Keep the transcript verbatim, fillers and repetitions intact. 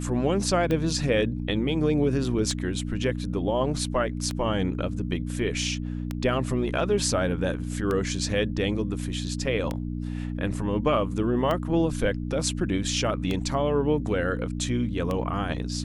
From one side of his head, and mingling with his whiskers, projected the long spiked spine of the big fish. Down from the other side of that ferocious head dangled the fish's tail. And from above, the remarkable effect thus produced shot the intolerable glare of two yellow eyes.